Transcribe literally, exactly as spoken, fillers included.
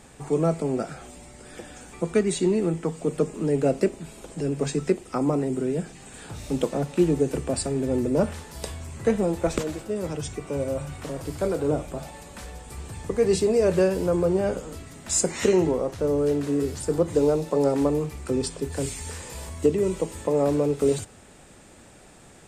sempurna atau enggak. Oke, di sini untuk kutub negatif dan positif aman ya bro ya. Untuk aki juga terpasang dengan benar. Oke, langkah selanjutnya yang harus kita perhatikan adalah apa? Oke, di sini ada namanya string bro, atau yang disebut dengan pengaman kelistrikan. Jadi untuk pengaman kelistrikan